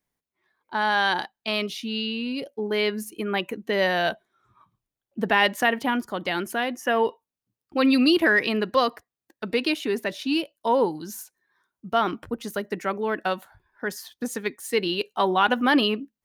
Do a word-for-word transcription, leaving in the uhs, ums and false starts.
Uh, and she lives in, like, the the bad side of town, it's called Downside, so, when you meet her in the book, a big issue is that she owes Bump, which is, like, the drug lord of her specific city, a lot of money